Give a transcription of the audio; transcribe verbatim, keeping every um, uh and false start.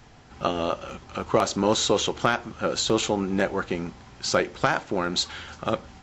uh, across most social plat uh, social networking site platforms, uh,